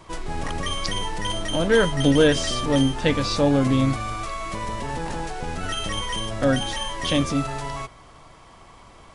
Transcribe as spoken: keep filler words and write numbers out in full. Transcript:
I wonder if Bliss would take a Solar Beam. Or Chansey.